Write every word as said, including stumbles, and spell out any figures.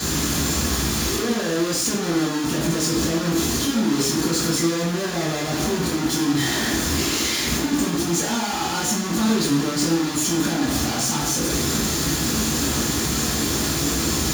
Io sono una casa famiglia, si costruisce la kulttuurkin. Kuitenkin se aseman parisuhde on sellainen, että siinä kannattaa satsata.